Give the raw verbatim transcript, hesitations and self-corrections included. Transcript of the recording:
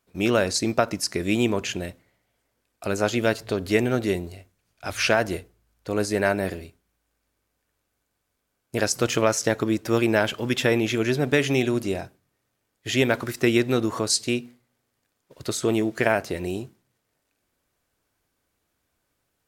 milé, sympatické, výnimočné, ale zažívať to dennodenne a všade, to lezie na nervy. Neraz to, čo vlastne akoby tvorí náš obyčajný život, že sme bežní ľudia, žijeme akoby v tej jednoduchosti, o to sú oni ukrátení.